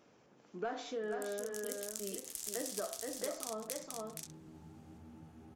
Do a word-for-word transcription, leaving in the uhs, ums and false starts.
blusher, blusher lipstick. That's, the, that's, that's all, that's all.